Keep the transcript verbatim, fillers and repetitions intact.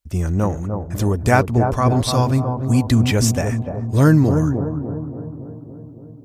the unknown. And through adaptable problem solving, we do just that. Learn more